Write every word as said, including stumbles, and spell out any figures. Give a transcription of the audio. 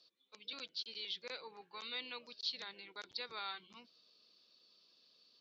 ubyukirijwe ubugome no gukiranirwa by'abantu